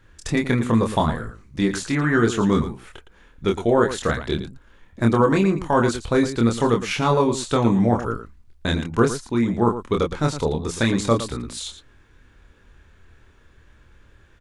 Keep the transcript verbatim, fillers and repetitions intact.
Taken from the fire, the exterior is removed, the core extracted, and the remaining part is placed in a sort of shallow stone mortar and briskly worked with a pestle of the same substance.